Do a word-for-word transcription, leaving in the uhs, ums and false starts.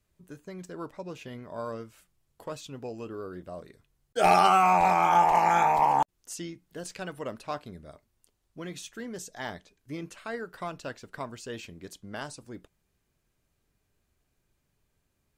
the things they were publishing are of questionable literary value. Ah! See, that's kind of what I'm talking about. When extremists act, the entire context of conversation gets massively...